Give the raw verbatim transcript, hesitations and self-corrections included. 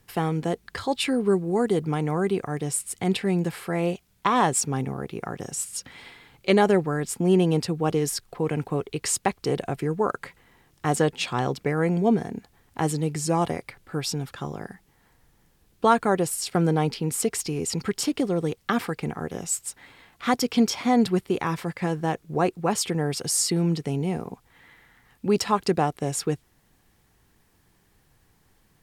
found that culture rewarded minority artists entering the fray as minority artists. In other words, leaning into what is, quote-unquote, expected of your work, as a childbearing woman, as an exotic person of color. Black artists from the nineteen sixties, and particularly African artists, had to contend with the Africa that white Westerners assumed they knew. We talked about this with